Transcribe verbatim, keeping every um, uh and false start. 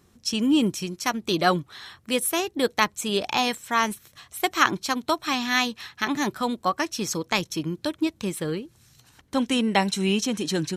chín nghìn chín trăm tỷ đồng. Vietjet được tạp chí Air France xếp hạng trong top hai mươi hai hãng hàng không có các chỉ số tài chính tốt nhất thế giới. Thông tin đáng chú ý trên thị trường chứng